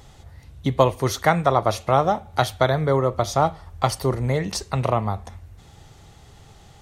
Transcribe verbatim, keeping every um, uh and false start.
I pel foscant de la vesprada esperem veure passar estornells en ramat.